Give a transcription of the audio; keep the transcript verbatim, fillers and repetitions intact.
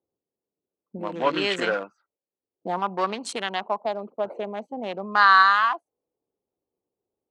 Uma boa Beleza, mentira essa. é uma boa mentira, não é qualquer um que pode ser marceneiro, mas